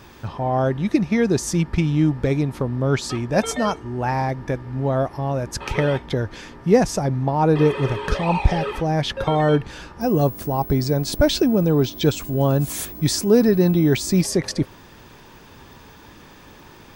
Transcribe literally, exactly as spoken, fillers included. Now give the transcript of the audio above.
hard. You can hear the C P U begging for mercy. That's not lag, that where oh that's character. Yes, I modded it with a compact flash card. I love floppies, and especially when there was just one, you slid it into your C sixty-four